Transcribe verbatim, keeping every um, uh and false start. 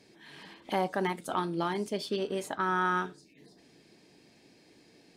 uh, connect online. Dus hier is uh,